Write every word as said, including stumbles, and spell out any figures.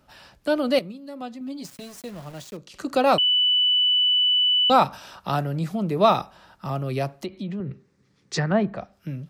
なのでみんな真面目に先生の話を聞くからがあの日本ではあのやっているんじゃないか、うん、